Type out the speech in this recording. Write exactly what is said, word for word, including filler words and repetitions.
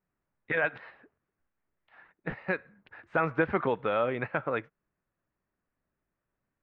Yeah, that sounds difficult though, you know, like